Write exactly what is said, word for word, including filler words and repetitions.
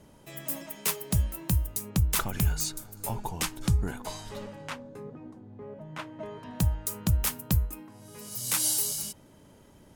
کاری از آکورد رکورد.